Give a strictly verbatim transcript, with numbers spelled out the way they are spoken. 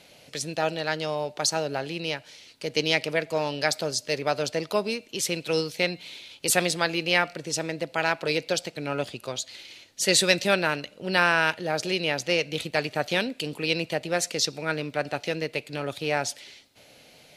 Presentaron el año pasado la línea que tenía que ver con gastos derivados del COVID y se introduce en esa misma línea precisamente para proyectos tecnológicos. Se subvencionan una, las líneas de digitalización que incluyen iniciativas que supongan la implantación de tecnologías